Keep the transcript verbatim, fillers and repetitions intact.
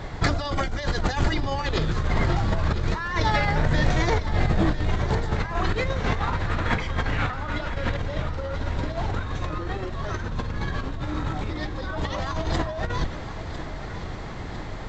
Comes over and visits every morning. Hi, Vincent. How are you?